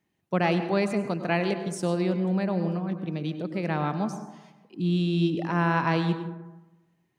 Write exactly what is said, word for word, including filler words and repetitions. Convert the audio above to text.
Por ahí puedes encontrar el episodio número uno, el primerito que grabamos, y ah, ahí